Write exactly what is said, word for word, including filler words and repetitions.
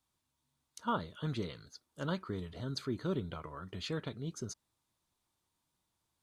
Hi, I'm James, and I created hands free coding dot org to share techniques and